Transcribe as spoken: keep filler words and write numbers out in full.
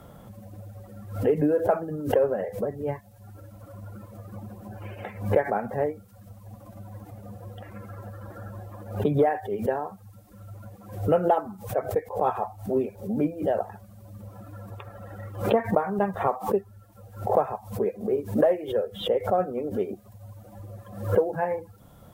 để đưa tâm linh trở về bên giác. Các bạn thấy cái giá trị đó nó nằm trong cái khoa học quyền bí đó bạn. Các bạn đang học cái khoa học quyền bí đây rồi sẽ có những vị tu hay